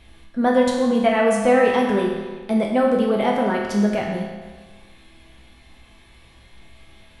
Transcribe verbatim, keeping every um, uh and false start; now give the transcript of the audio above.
Mother told me that I was very ugly and that nobody would ever like to look at me.